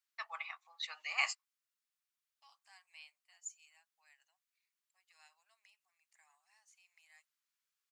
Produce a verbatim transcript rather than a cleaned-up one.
te pones en función de eso. Totalmente así, de acuerdo. Pues yo hago lo mismo, mi trabajo es así, mira.